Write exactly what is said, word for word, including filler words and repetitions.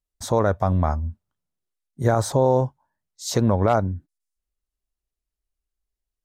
稣来帮忙，耶稣承诺咱，